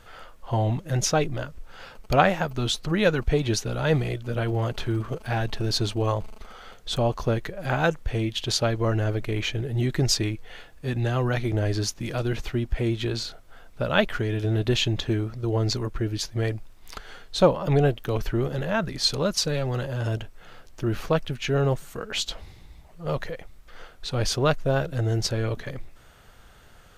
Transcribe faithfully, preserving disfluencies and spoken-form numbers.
home, and sitemap. But I have those three other pages that I made that I want to add to this as well. So I'll click Add Page to Sidebar Navigation, and you can see it now recognizes the other three pages that I created in addition to the ones that were previously made. So I'm going to go through and add these. So let's say I want to add the reflective journal first. Okay, so I select that and then say OK.